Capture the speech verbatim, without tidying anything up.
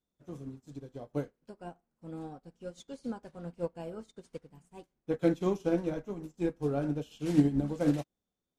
どうぞに次的教会。どうかこの時を祝し、またこの教会を祝してください。也恳求神，也祝你这些仆人、你的使女能够在你的